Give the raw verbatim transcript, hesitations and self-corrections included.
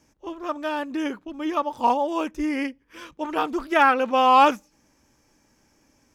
ผมทำงานดึกผมไม่ยอมมาขอโอทีผมทำทุกอย่างเลยบอส